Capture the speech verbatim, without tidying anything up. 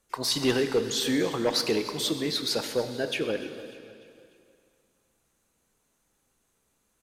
Considérée comme sûre lorsqu'elle est consommée sous sa forme naturelle.